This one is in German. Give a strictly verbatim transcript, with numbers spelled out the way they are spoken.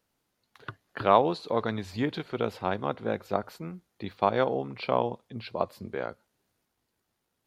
Kraus organisierte für das Heimatwerk Sachsen die Feierohmdschau in Schwarzenberg.